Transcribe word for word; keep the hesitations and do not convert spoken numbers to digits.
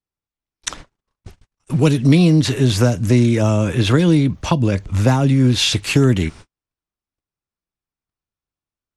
What it means is that the uh, Israeli public values security.